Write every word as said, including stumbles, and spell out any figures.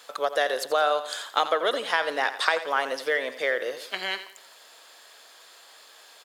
talk about that as well. Um, but really having that pipeline is very imperative. Mm-hmm.